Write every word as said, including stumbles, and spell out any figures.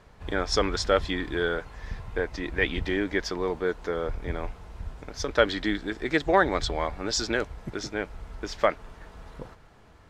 you know, some of the stuff you uh, that you, that you do gets a little bit, uh, you know, sometimes you do, it gets boring once in a while, and this is new. This is new. This is fun.